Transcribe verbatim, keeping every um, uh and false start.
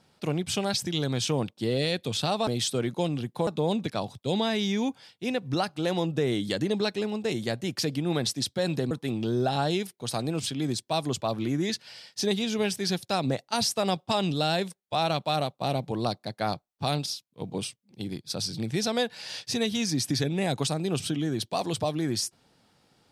Τρονύψωνα στη Λεμεσόν και το Σάββατο με ιστορικό ρεκόρ τον δεκαοκτώ Μαΐου είναι Black Lemon Day. Γιατί είναι Black Lemon Day? Γιατί ξεκινούμε στις πέντε live, Κωνσταντίνος Ψηλίδης, Παύλος Παυλίδης. Συνεχίζουμε στις επτά με Άστανα Pan live, πάρα πάρα πάρα πολλά κακά pans, όπως ήδη σας συνηθίσαμε. Συνεχίζει στις εννέα Κωνσταντίνος Ψηλίδης, Παύλος Παυλίδης.